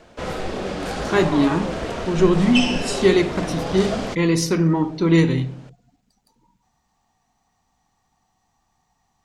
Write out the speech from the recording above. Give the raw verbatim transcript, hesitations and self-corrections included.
Très bien. Aujourd'hui, si elle est pratiquée, elle est seulement tolérée.